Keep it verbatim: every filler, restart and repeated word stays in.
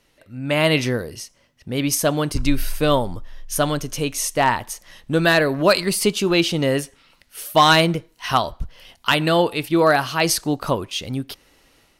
managers, maybe someone to do film, someone to take stats. No matter what your situation is, find help. I know if you are a high school coach and you